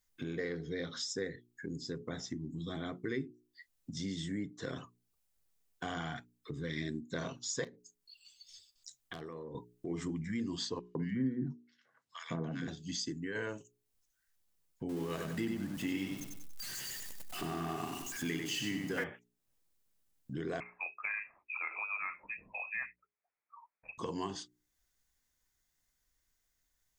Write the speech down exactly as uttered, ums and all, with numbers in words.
les versets, je ne sais pas si vous vous en rappelez, dix-huit à vingt-sept. Alors, aujourd'hui, nous sommes venus à la grâce du Seigneur pour débuter euh, l'étude de la commence